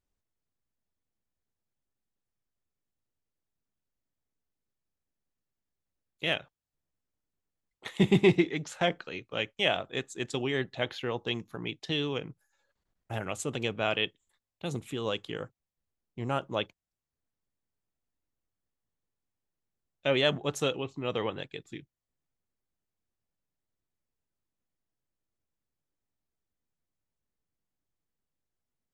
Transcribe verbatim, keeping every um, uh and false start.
Yeah. Exactly. Like, yeah, it's it's a weird textural thing for me too. And I don't know, something about it doesn't feel like you're you're not like, oh yeah, what's a what's another one that gets you?